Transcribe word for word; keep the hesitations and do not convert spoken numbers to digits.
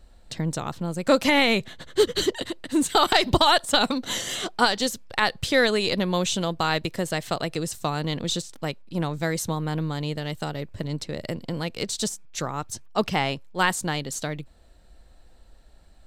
turns off. And I was like, okay. And so I bought some uh, just at purely an emotional buy because I felt like it was fun. And it was just like, you know, a very small amount of money that I thought I'd put into it. And, and like, it's just dropped. Okay. Last night it started